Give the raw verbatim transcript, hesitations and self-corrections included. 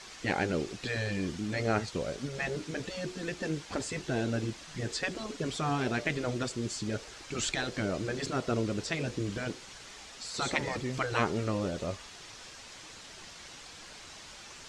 Ja, I know, det er en længere historie. Men, men det, det er lidt den princip, der er, når de bliver tæppet, jamen, så er der ikke rigtig nogen, der sådan siger, du skal gøre. Men lige snart der er nogen, der betaler din løn, så, så kan de forlange noget af dig.